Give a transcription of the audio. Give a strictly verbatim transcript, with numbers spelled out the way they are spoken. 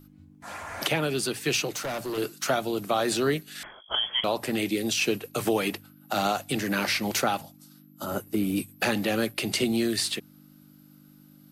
Canada's official travel travel advisory, all Canadians should avoid uh, international travel. Uh, the pandemic continues to